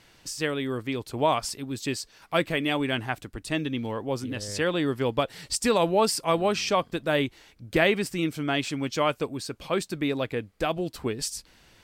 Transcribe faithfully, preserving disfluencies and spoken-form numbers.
necessarily a reveal to us. It was just, okay, now we don't have to pretend anymore. It wasn't yeah. necessarily a reveal, but still I was I was shocked that they gave us the information which I thought was supposed to be like a double twist,